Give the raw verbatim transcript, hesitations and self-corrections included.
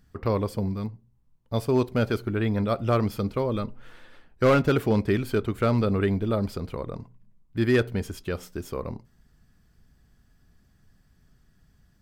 hört talas om den. Han sa åt mig att jag skulle ringa larmcentralen. Jag har en telefon till så jag tog fram den och ringde larmcentralen. Vi vet missus Justice, sa de.